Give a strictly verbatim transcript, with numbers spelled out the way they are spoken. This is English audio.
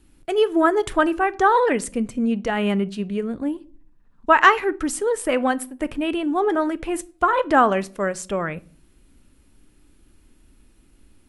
And you've won the twenty-five dollars, continued Diana jubilantly. Why, I heard Priscilla say once that the Canadian woman only pays five dollars for a story.